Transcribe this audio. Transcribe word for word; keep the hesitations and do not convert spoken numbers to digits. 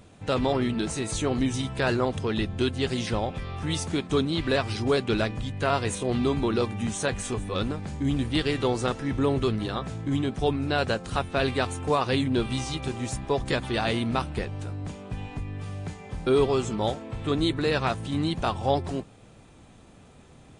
notamment une session musicale entre les deux dirigeants, puisque Tony Blair jouait de la guitare et son homologue du saxophone, une virée dans un pub londonien, une promenade à Trafalgar Square et une visite du Sport Café à Haymarket. Heureusement, Tony Blair a fini par rencontrer